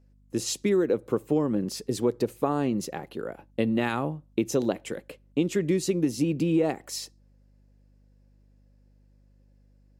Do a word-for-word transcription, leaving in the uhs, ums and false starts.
The spirit of performance is what defines Acura, and now it's electric. Introducing the Z D X.